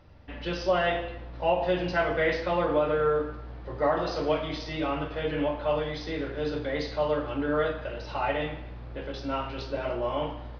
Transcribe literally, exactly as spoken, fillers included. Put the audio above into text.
Just like all pigeons have a base color, whether regardless of what you see on the pigeon, what color you see, there is a base color under it that is hiding if it's not just that alone.